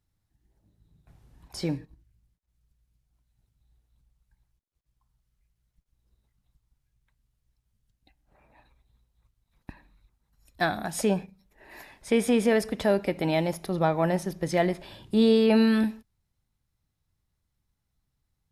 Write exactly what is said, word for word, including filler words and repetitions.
Sí, ah, sí. Sí, sí, se había escuchado que tenían estos vagones especiales. Y mm,